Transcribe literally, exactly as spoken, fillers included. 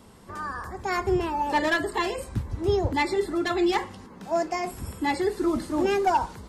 Uh, watermelon. Color of the sky is blue. National fruit of India? Oats. National fruit, fruit. Mango.